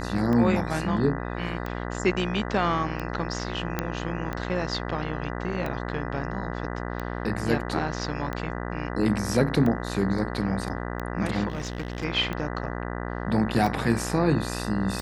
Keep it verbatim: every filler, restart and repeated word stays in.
Tiens, Oui, bah, non. parfait. Mmh. C'est limite un comme si je mon je veux montrer la supériorité alors que, bah, non, en fait, il y a Exact. pas à se manquer. Mmh. Exactement, c'est exactement ça. Ouais, il faut Donc respecter, je suis d'accord. donc et après ça, et si